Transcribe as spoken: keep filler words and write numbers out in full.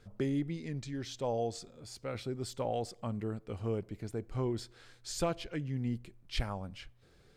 baby into your stalls, especially the stalls under the hood, because they pose such a unique challenge.